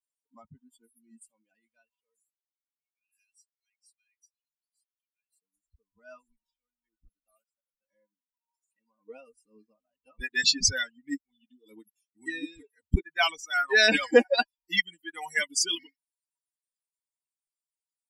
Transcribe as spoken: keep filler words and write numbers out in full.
My producer immediately told me, "Oh, you got a short." So we put Rel, we just shortened it, we put the dollar sign at the end, came on Rel, so it was all that dope. That, that shit sound unique when you do it. Like when, when yeah. you put, put the dollar sign on yeah. whatever, even if it don't have the syllable.